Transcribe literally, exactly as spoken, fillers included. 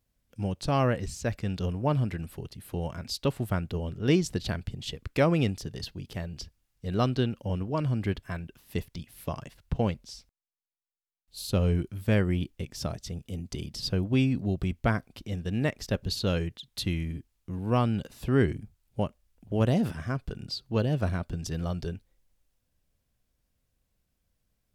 Mortara is second on one hundred forty-four, and Stoffel Vandoorne leads the championship going into this weekend in London on one hundred fifty-five points. So very exciting indeed. So we will be back in the next episode to run through what whatever happens, whatever happens in London.